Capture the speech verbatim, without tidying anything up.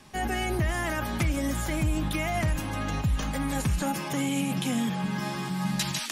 Every night I feel it sinking, and I stop thinking.